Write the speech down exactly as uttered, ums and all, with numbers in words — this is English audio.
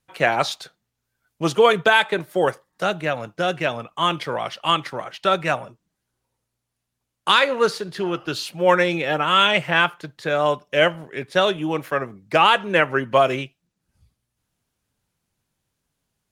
podcast was going back and forth. Doug Ellin, Doug Ellin, Entourage, Entourage, Doug Ellin. I listened to it this morning, and I have to tell every, tell you in front of God and everybody,